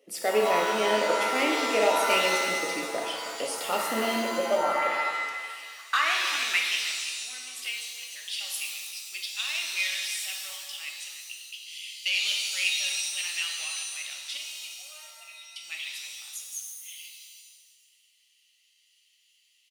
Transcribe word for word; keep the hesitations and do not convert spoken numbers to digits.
scrubbing by hand or trying to get out stains with the toothbrush. Just toss them in with the water. I am putting my handkerchief warm these days with their Chelsea boots, which I wear several times a week. They look great both when I'm out walking my dog Jimmy or when I'm teaching my high school classes.